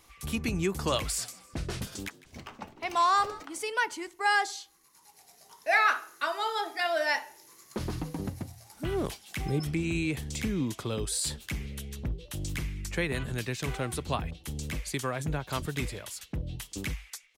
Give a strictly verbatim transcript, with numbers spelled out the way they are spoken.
keeping you close. Hey, Mom, you seen my toothbrush? Yeah, I'm almost done with it. Oh, maybe too close. Trade-in and additional terms apply. See Verizon dot com for details.